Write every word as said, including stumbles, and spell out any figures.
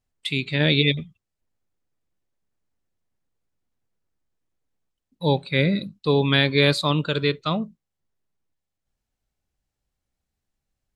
ठीक है ये। ओके, तो मैं गैस ऑन कर देता हूँ।